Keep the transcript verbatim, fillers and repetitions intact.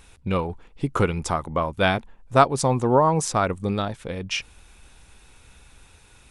No, he couldn't talk about that. That was on the wrong side of the knife edge.